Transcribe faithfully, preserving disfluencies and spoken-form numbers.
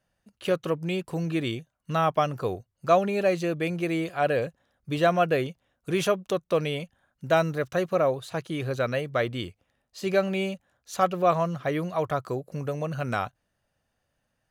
क्षत्रपनि खुंगिरि नाहपानखौ गावनि रायजो बेंगिरि आरो बिजामादै ऋषभदत्तनि दानरेब्थायफोराव साखि होजानाय बायदि सिगांनि सातवाहन हायुं आवथाखौ खुंदोंमोन होनना